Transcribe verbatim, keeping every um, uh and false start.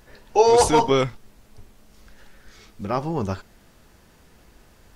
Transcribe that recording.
O! Wysypy. Brawo, Wodach.